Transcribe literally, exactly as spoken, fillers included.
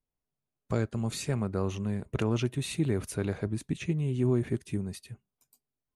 Поэтому все мы должны приложить усилия в целях обеспечения его эффективности.